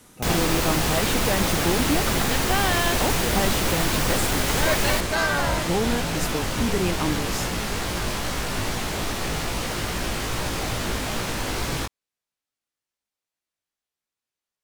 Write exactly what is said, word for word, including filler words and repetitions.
Wil je dan huisje-tuintje boompje? Of huisje-tuintje beste? Wonen is voor iedereen anders.